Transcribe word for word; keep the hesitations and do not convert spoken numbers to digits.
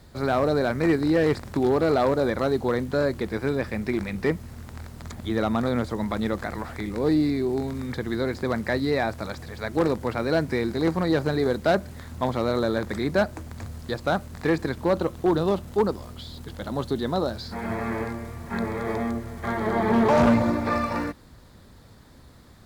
La hora de las mediodía es tu hora, la hora de Radio cuarenta que te cede gentilmente y de la mano de nuestro compañero Carlos Gil. Hoy un servidor Esteban Calle hasta las tres, ¿de acuerdo? Pues adelante, el teléfono ya está en libertad, vamos a darle a la teclita, ya está, tres tres cuatro uno dos uno dos. Esperamos tus llamadas.